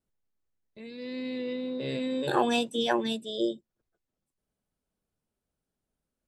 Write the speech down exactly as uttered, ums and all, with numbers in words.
อืมเอาไงดีเอาไงดี